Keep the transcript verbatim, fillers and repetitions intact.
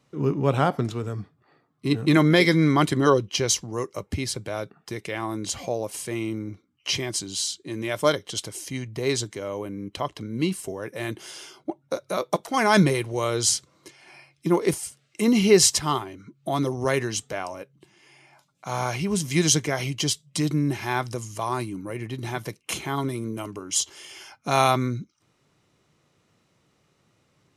what happens with him. You, yeah. you know, Megan Montemurro just wrote a piece about Dick Allen's Hall of Fame chances in The Athletic just a few days ago and talked to me for it. And a, a point I made was, you know, if in his time on the writer's ballot, uh, he was viewed as a guy who just didn't have the volume, right? Who didn't have the counting numbers. Um,